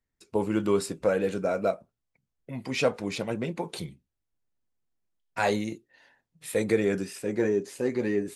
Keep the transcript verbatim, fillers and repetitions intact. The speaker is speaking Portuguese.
polvilho doce para ele ajudar a dar um puxa-puxa, mas bem pouquinho. Aí, segredos, segredos, segredos,